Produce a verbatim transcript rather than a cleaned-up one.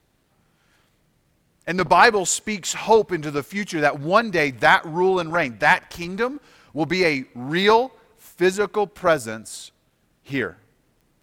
And the Bible speaks hope into the future that one day that rule and reign, that kingdom, will be a real physical presence here.